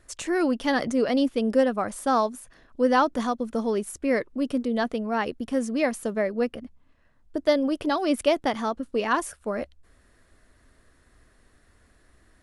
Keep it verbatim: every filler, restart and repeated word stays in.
It's true, we cannot do anything good of ourselves. Without the help of the Holy Spirit, we can do nothing right because we are so very wicked. But then we can always get that help if we ask for it.